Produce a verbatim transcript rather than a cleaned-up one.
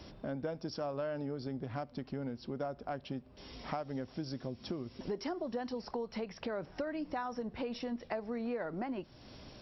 and dentists are learning using the haptic units without actually having a physical tooth. The Temple Dental School takes care of thirty thousand patients every year. Many